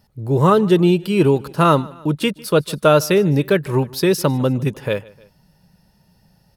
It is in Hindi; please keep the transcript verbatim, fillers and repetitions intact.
गुहांजनी की रोकथाम उचित स्वच्छता से निकट रूप से संबंधित है।